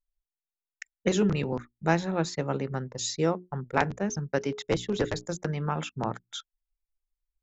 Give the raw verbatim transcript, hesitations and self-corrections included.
És omnívor: basa la seva alimentació en plantes, en petits peixos i restes d'animals morts.